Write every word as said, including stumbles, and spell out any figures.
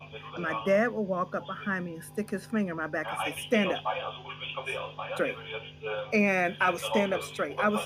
My dad will walk up behind me and stick his finger in my back and say, stand up straight. And I would stand up straight. I was